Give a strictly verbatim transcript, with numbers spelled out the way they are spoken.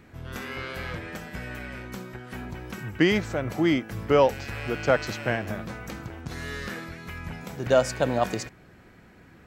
Beef and wheat built the Texas Panhandle. The dust coming off these